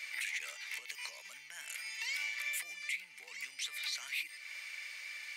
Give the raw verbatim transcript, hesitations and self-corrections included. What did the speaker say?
literature for the common man. fourteen volumes of Sahitya